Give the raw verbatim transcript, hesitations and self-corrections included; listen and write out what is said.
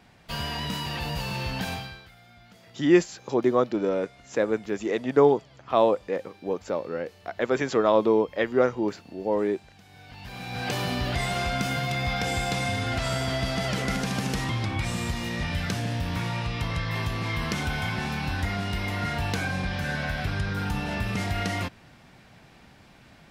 He is holding on to the seventh jersey, and you know how that works out, right? Ever since Ronaldo, everyone who's wore it.